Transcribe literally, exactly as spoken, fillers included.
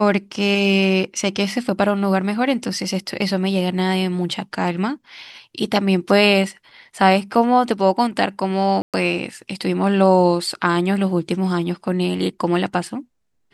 porque sé que se fue para un lugar mejor, entonces esto, eso me llena de mucha calma. Y también pues, ¿sabes cómo te puedo contar cómo pues estuvimos los años, los últimos años con él y cómo la pasó?